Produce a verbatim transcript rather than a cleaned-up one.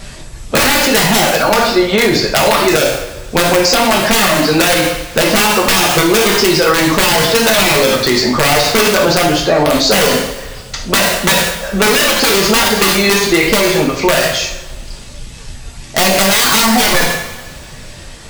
But I want you to have it. I want you to use it. I want you to, when, when someone comes and they, they talk about the liberties that are in Christ, and there are liberties in Christ, please don't misunderstand what I'm saying. But, but the liberty is not to be used to the occasion of the flesh. And, and I, I haven't